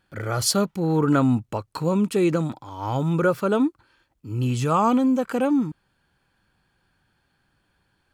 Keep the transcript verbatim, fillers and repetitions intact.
रसपूर्णं पक्वं च इदम् आम्रफलं निजानन्दकरम्।